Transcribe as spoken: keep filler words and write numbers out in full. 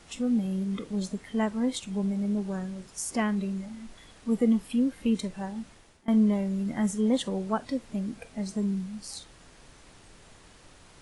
She remained was the cleverest woman in the world, standing there, within a few feet of her, and knowing as little what to think as the Muse.